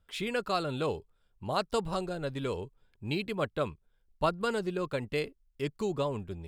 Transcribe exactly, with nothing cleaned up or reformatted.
క్షీణకాలంలో మాత్థభాంగా నదిలో నీటి మట్టం పద్మ నదిలో కంటే ఎక్కువగా ఉంటుంది.